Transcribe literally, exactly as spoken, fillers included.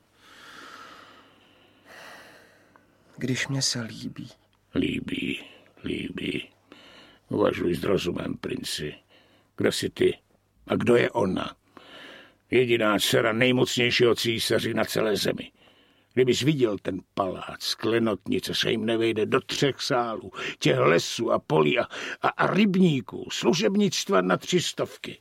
Když mě se líbí. Líbí, líbí. Uvažuj s rozumem, princi. Kdo jsi ty? A kdo je ona? Jediná dcera nejmocnějšího císaře na celé zemi. Kdybys viděl ten palác, klenotnice, se jim nevejde do třech sálů, těch lesů a polí a, a, a rybníků, služebnictva na tři stovky.